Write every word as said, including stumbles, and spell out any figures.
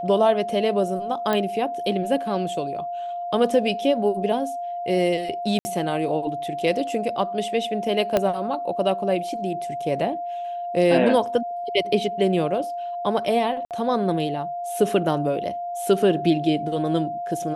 dolar ve T L bazında aynı fiyat elimize kalmış oluyor. Ama tabii ki bu biraz e, iyi bir senaryo oldu Türkiye'de. Çünkü altmış beş bin T L kazanmak o kadar kolay bir şey değil Türkiye'de. E, bu Evet. noktada evet eşitleniyoruz. Ama eğer tam anlamıyla sıfırdan böyle sıfır bilgi donanım kısmına